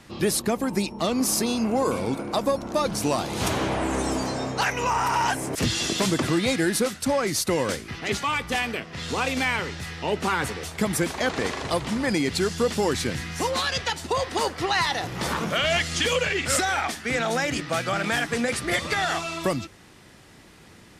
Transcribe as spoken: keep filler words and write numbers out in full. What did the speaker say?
Discover the unseen world of A Bug's Life. I'm lost! From the creators of Toy Story. Hey, bartender, Bloody Mary. Oh, positive. Comes an epic of miniature proportions. Who wanted the poo-poo platter? Hey, cutie! So, being a ladybug automatically makes me a girl. From